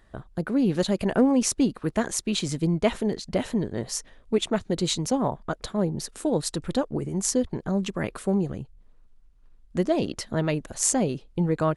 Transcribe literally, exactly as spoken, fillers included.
I grieve that I can only speak with that species of indefinite definiteness which mathematicians are, at times, forced to put up with in certain algebraic formulae. The date, I may thus say, in regard